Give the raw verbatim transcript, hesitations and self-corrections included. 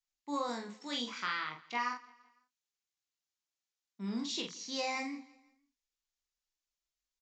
半歲下則五十天。